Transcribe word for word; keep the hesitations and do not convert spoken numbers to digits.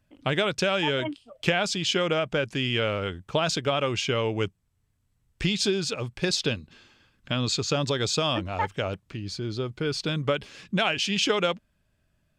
I got to tell you, Cassie showed up at the uh, Classic Auto Show with Pieces of Piston. Kind of sounds like a song. I've got pieces of piston. But no, she showed up